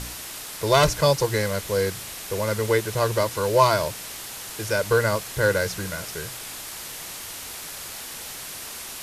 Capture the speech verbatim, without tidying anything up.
The last console game I played, the one I've been waiting to talk about for a while, is that Burnout Paradise Remaster.